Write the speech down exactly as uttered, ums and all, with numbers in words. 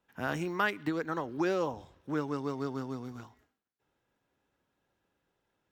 Uh, he might do it. No, no, will, will, will, will, will, will, will, will, will.